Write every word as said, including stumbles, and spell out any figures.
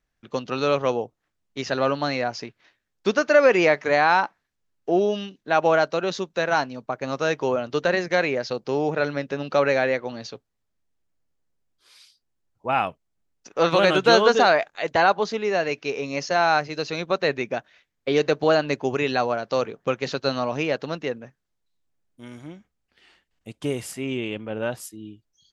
el control de los robots y salvar la humanidad, sí. ¿Tú te atreverías a crear un laboratorio subterráneo para que no te descubran? ¿Tú te arriesgarías o tú realmente nunca bregarías con eso? Wow. Porque Bueno, tú, te- yo tú de... sabes, está la posibilidad de que en esa situación hipotética ellos te puedan descubrir el laboratorio, porque eso es tecnología, ¿tú me entiendes? Ujú. Es que sí, en verdad sí.